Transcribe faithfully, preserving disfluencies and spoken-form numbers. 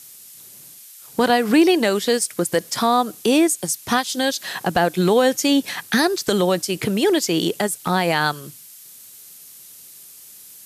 What I really noticed was that Tom is as passionate about loyalty and the loyalty community as I am.